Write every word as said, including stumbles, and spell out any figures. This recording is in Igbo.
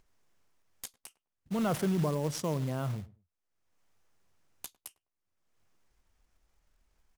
Mụ na Femi gbara ọsọ ụnyaahụ.